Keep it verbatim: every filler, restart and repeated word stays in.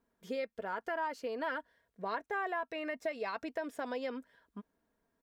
ध्ये प्रातराशेन वार्तालापेन च यापितं समयं